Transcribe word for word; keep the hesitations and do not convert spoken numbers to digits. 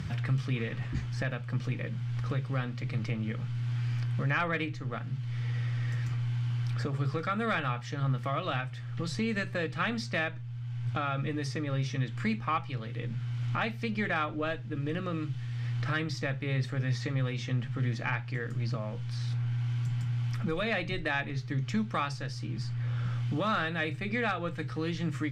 Completed. Setup completed. Click Run to continue. We're now ready to run. So if we click on the Run option on the far left, we'll see that the time step um, in the simulation is pre-populated. I figured out what the minimum time step is for this simulation to produce accurate results. The way I did that is through two processes. One, I figured out what the collision frequency